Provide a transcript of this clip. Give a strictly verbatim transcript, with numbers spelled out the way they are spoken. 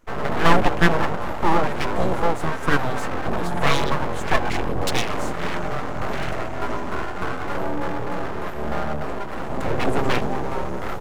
How dependent are the ovals and funnels on this vein of obstruction and tears? Over the